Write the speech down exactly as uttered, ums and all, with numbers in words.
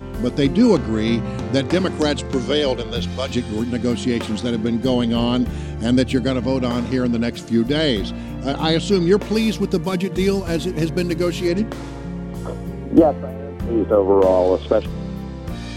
But they do agree that Democrats prevailed in this budget negotiations that have been going on and that you're going to vote on here in the next few days. Uh, I assume you're pleased with the budget deal as it has been negotiated? Yes, I am pleased overall, especially